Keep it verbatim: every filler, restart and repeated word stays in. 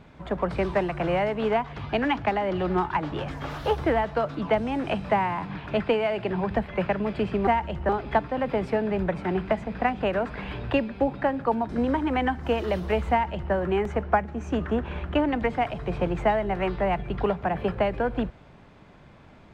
ocho por ciento en la calidad de vida en una escala del uno al diez. Este dato y también esta, esta idea de que nos gusta festejar muchísimo, esto captó la atención de inversionistas extranjeros que buscan como ni más ni menos que la empresa estadounidense Party City, que es una empresa especializada en la venta de artículos para fiesta de todo tipo.